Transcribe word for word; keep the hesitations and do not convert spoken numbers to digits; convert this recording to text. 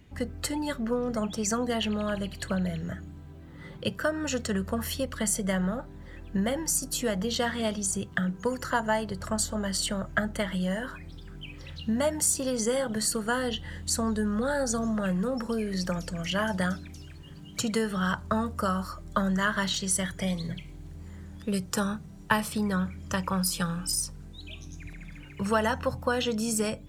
que tenir bon dans tes engagements avec toi-même. Et comme je te le confiais précédemment, même si tu as déjà réalisé un beau travail de transformation intérieure, même si les herbes sauvages sont de moins en moins nombreuses dans ton jardin, tu devras encore en arracher certaines, le temps affinant ta conscience. Voilà pourquoi je disais